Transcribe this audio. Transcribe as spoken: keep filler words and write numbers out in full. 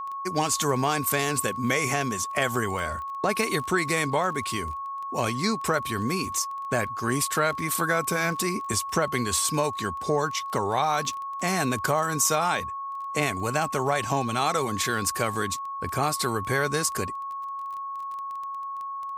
It wants to remind fans that mayhem is everywhere, like at your pregame barbecue. While you prep your meats, that grease trap you forgot to empty is prepping to smoke your porch, garage, and the car inside. And without the right home and auto insurance coverage, the cost to repair this could